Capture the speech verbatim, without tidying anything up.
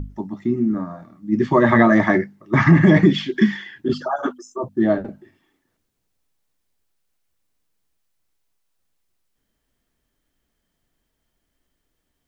الطباخين آه، بيضيفوا اي حاجه على اي حاجه مش مش عارف بالظبط يعني.